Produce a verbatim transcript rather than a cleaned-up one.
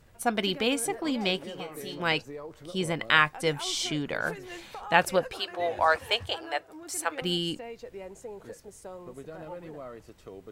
somebody basically making it seem like he's an active shooter. That's what people are thinking, that somebody... But we don't have any worries at all.